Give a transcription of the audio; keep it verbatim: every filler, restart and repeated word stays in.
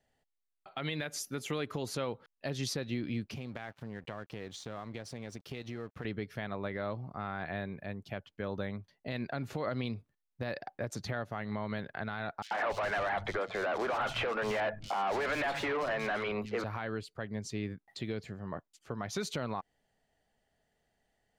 I mean, that's that's really cool. So, as you said, you you came back from your dark age. So, I'm guessing as a kid, you were a pretty big fan of Lego, uh, and and kept building. And unfor- I mean, that that's a terrifying moment. And I I hope I never have to go through that. We don't have children yet. Uh, we have a nephew, and I mean, it's a high risk pregnancy to go through for my for my sister-in-law.